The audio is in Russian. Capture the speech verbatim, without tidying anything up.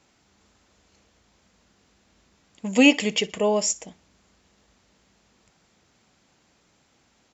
выключи просто